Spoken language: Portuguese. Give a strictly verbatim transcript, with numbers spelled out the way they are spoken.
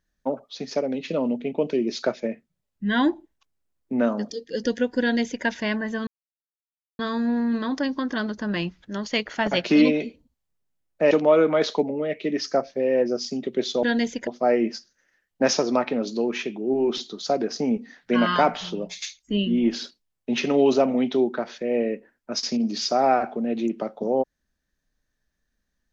Não, sinceramente não, nunca encontrei esse café. Não? Eu Não. tô, eu tô procurando esse café, mas eu não, não tô encontrando também. Não sei o que fazer. Eu não Aqui, é, onde eu moro, o mais comum é aqueles cafés assim que o pessoal procurando esse café. faz nessas máquinas Dolce Gusto, sabe assim, vem na Ah, cápsula. sim. Isso. A gente não usa muito o café assim de saco, né, de pacote.